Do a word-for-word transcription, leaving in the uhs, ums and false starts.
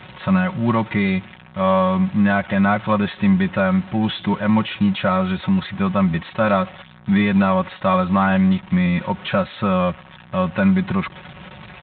cenné úroky, uh, nějaké náklady s tím bytem, plus tu emoční část, že se musíte o ten byt starat, vyjednávat stále s nájemníkmi, občas uh, ten byt trošku